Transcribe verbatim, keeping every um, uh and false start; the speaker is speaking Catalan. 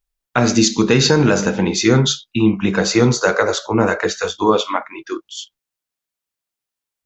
Es discuteixen les definicions i implicacions de cadascuna d'aquestes dues magnituds.